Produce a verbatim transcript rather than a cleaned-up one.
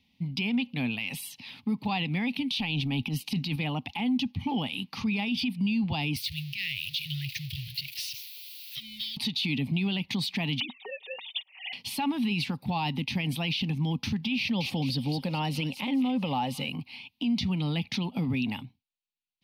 Demic, no less, required American changemakers to develop and deploy creative new ways to engage in electoral politics. A multitude of new electoral strategies. Some of these required the translation of more traditional forms of organising and mobilising into an electoral arena.